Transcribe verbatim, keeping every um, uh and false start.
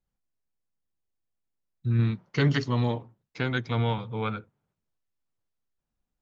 مم. كندريك لامار، كندريك لامار هو ده.